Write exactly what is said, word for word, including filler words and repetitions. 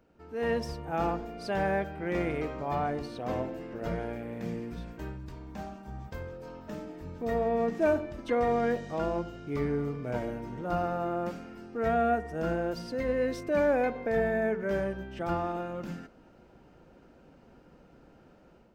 This our sacrifice of praise, for the joy of human love, brother, sister, parent, child,